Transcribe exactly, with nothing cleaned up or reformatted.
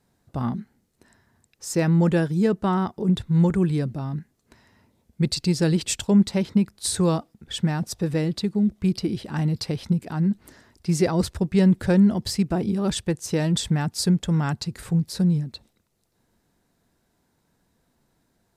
sehr moderierbar und modulierbar. Mit dieser Lichtstromtechnik zur Schmerzbewältigung biete ich eine Technik an, die Sie ausprobieren können, ob sie bei Ihrer speziellen Schmerzsymptomatik funktioniert.